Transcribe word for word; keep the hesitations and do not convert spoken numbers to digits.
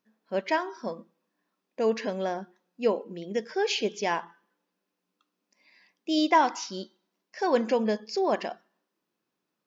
和张衡都成了有名的科学家。第一道题，课文中的作者